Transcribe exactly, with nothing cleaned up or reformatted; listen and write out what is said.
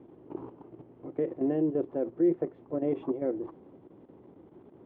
Okay, and then just a brief explanation here of this